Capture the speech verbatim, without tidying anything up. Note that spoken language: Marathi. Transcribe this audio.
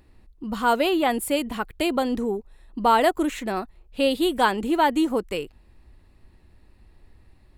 भावे यांचे धाकटे बंधू बाळकृष्ण हेही गांधीवादी होते.